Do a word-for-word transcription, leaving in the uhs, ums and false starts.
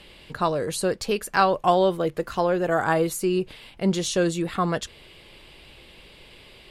colors. So it takes out all of like the color that our eyes see and just shows you how much